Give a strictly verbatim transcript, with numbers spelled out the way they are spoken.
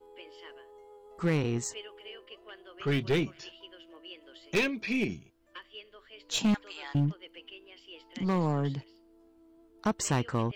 Pensaba. Graze. Pero creo que cuando veo predate. Tejidos moviéndose, M P. Haciendo gestos champion. De pequeñas y Lord. Upcycle.